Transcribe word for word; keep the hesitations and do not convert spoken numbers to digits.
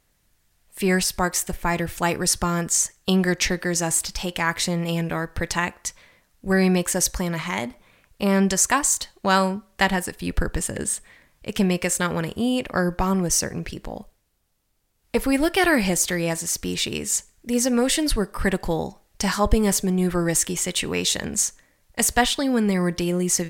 Fear sparks the fight or flight response. Anger triggers us to take action and or protect. Worry makes us plan ahead. And disgust, well, that has a few purposes. It can make us not want to eat or bond with certain people. If we look at our history as a species, these emotions were critical to helping us maneuver risky situations, especially when there were daily